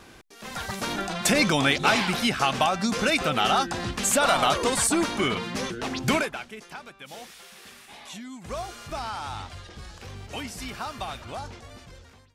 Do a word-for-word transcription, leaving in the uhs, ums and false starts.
手ごね合いびきハンバーグプレートならサラダとスープどれだけ食べてもキューロッパー。おいしいハンバーグは